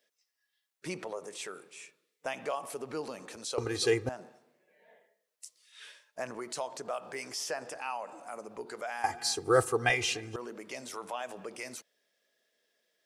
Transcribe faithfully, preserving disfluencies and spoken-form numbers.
people of the church. Thank God for the building. Can somebody say amen? And we talked about being sent out, out of the book of Acts. Reformation really begins, revival begins